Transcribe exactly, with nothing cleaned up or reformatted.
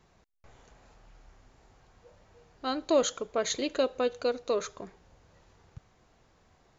антошка пошли копать картошку